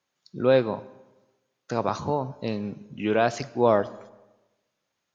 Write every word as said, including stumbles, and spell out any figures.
Luego, trabajó en "Jurassic World".